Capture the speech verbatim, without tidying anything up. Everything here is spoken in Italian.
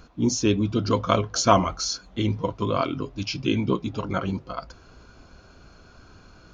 In seguito gioca al Xamax e in Portogallo, decidendo di tornare in patria.